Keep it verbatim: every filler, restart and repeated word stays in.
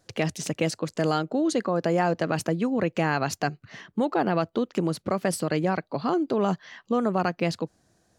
Podcastissa keskustellaan kuusikoita jäytävästä juurikäävästä. Mukana ovat tutkimusprofessori Jarkko Hantula, Luonnonvarakeskuksen